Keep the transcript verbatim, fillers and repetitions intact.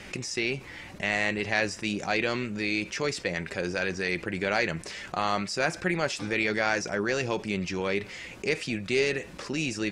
You can see, and it has the item, the choice band, because that is a pretty good item. Um, so that's pretty much the video, guys. I really hope you enjoyed. If you did, please leave